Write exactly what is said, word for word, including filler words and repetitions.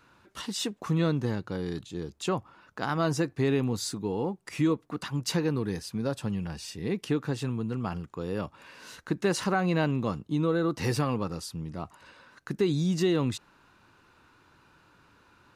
팔십구 년 대학가요제였죠. 까만색 베레모 쓰고 귀엽고 당차게 노래했습니다. 전윤아 씨. 기억하시는 분들 많을 거예요. 그때 사랑이 난 건 이 노래로 대상을 받았습니다. 그때 이재영 씨.